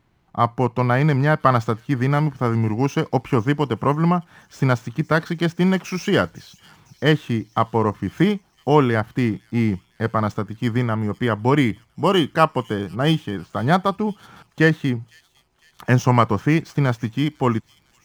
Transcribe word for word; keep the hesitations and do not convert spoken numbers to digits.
από το να είναι μια επαναστατική δύναμη που θα δημιουργούσε οποιοδήποτε πρόβλημα στην αστική τάξη και στην εξουσία της. Έχει απορροφηθεί όλη αυτή η επαναστατική δύναμη, η οποία μπορεί, μπορεί κάποτε να είχε στα νιάτα του και έχει ενσωματωθεί στην αστική πολιτική.